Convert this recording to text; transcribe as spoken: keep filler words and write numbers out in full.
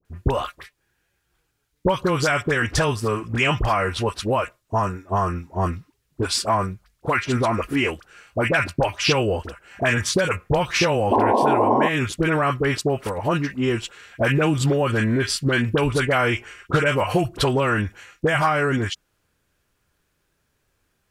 Buck. Buck goes out there and tells the, the umpires what's what on on on this on questions on the field. Like, that's Buck Showalter. And instead of Buck Showalter, instead of a man who's been around baseball for a hundred years and knows more than this Mendoza guy could ever hope to learn, they're hiring this